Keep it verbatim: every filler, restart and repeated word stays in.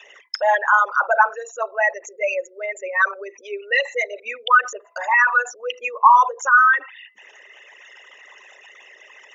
And um, but I'm just so glad that today is Wednesday. I'm with you. Listen, if you want to have us with you all the time,